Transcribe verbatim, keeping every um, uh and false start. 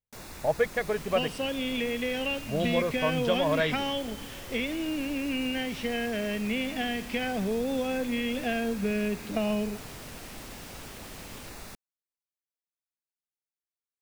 ଅପେକ୍ଷା କରିଥିବା ମୁଁ ମୋର ସଂଯମ ହରାଇବି।